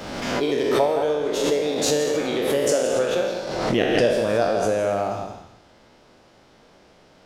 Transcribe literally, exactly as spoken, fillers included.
in the corridor, which then in turn put your defence under pressure? Yeah, definitely. That was their, uh,